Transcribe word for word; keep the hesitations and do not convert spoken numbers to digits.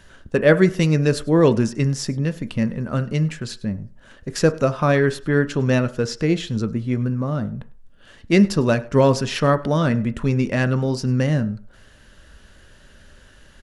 that everything in this world is insignificant and uninteresting, except the higher spiritual manifestations of the human mind. Intellect draws a sharp line between the animals and man.